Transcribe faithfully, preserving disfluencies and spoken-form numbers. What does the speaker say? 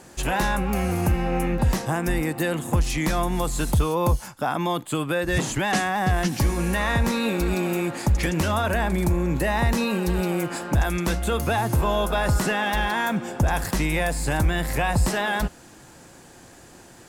عشقم همه دل خوشیام واسه تو، غماتو بدش من جونمی، کنارمی موندنی، من به تو بد وابستم وقتی از همه خستم.